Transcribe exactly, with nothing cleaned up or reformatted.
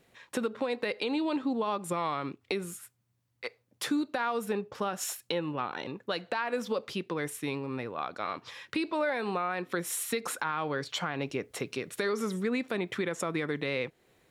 to the point that anyone who logs on is two thousand plus in line. Like, that is what people are seeing when they log on. People are in line for six hours trying to get tickets. There was this really funny tweet I saw the other day